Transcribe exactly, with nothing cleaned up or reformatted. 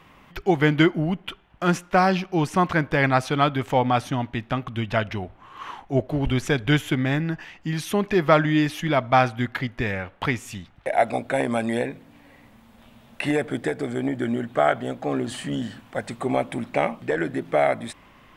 Au vingt-deux août, un stage au Centre international de formation en pétanque de Djadjo. Au cours de ces deux semaines, ils sont évalués sur la base de critères précis. Agoncan Emmanuel, qui est peut-être venu de nulle part, bien qu'on le suive pratiquement tout le temps, dès le départ du